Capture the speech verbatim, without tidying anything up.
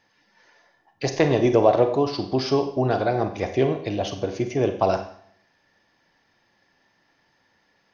Este añadido barroco supuso una gran ampliación en la superficie del palau.